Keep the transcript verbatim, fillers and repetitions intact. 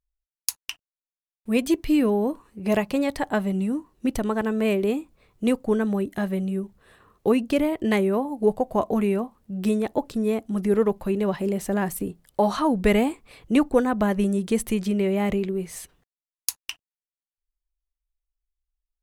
Wĩ G P O, gera Kenyatta Avenue, mita magana merĩ, nĩ ũkuona Moi Avenue. Ũingĩre nayo guoko kwa ũrĩo nginya ũkinye mũthiũrũrũko-inĩ wa Haile Selassie. O hau mbere, nĩ ũkuona mbathi nyingĩ stage-inĩ ĩyo ya Railways.